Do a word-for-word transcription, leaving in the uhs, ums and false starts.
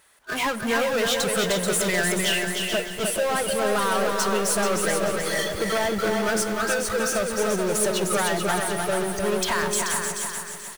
I have no wish to forbid this marriage, but before I can allow it to be celebrated, the bridegroom must prove himself worthy of such a bride by fulfilling three tasks.